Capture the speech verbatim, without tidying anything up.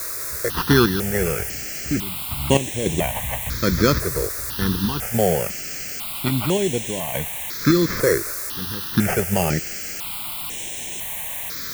exterior mirrors, front headlamp, adjustable, and much more. Enjoy the drive, feel safe, and have peace of mind.